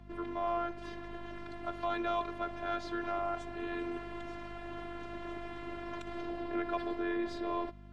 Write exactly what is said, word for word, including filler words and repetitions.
Vermont. I find out if I pass or not in in a couple days, so